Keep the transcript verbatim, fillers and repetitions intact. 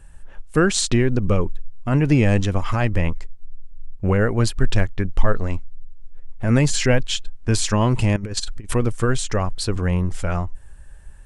First steered the boat under the edge of a high bank, where it was protected partly, and they stretched the strong canvas before the first drops of rain fell.